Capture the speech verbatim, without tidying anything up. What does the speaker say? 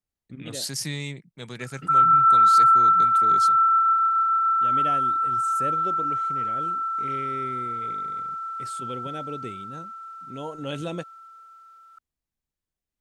No Mira, sé si me podrías dar como algún consejo dentro de eso. ya mira, el, el cerdo por lo general eh, es súper buena proteína. No, no es la